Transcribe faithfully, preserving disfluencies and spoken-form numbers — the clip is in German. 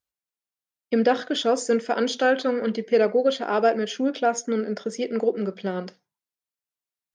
Im Dachgeschoss sind Veranstaltungen und die pädagogische Arbeit mit Schulklassen und interessierten Gruppen geplant.